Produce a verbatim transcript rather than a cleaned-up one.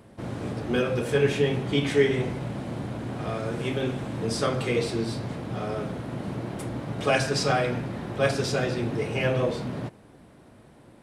the finishing, heat treating, uh, even in some cases uh, plasticizing, plasticizing the handles.